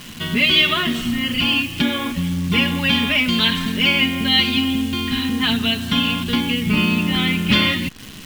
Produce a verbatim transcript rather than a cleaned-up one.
Me lleva al cerrito, me vuelve maceta y un calabacito y que diga y que